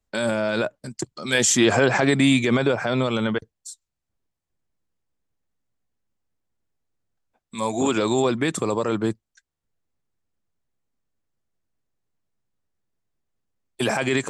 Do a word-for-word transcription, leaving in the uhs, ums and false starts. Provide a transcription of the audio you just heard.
آه لا انت ماشي، هل الحاجة دي جماد ولا حيوان ولا نبات؟ موجودة جوه البيت ولا بره البيت؟ الحاجة دي